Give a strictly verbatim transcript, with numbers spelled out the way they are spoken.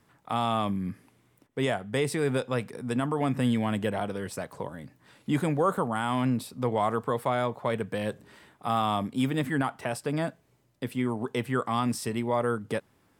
Um, but yeah, basically the, like the number one thing you want to get out of there is that chlorine. You can work around the water profile quite a bit. Um, even if you're not testing it, if you if you're on city water, get